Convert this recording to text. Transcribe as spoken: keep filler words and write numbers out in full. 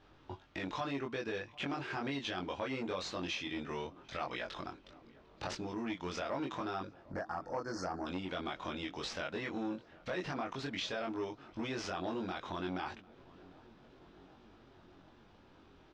امکان این رو بده که من همه جنبه های این داستان شیرین رو روایت کنم. پس مروری گذرا میکنم به ابعاد زمانی و مکانی گسترده اون، ولی تمرکز بیشترم رو روی زمان و مکان محدود